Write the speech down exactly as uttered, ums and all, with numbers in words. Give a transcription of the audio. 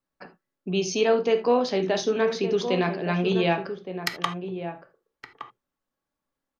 Bizirauteko zailtasunak zituztenak, langileak.